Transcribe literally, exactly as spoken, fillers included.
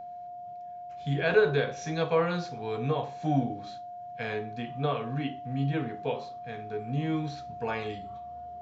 He added that Singaporeans were not fools and did not read media reports and the news blindly.